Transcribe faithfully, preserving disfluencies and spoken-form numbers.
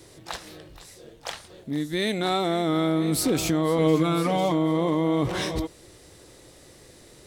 میبینم سه شو برا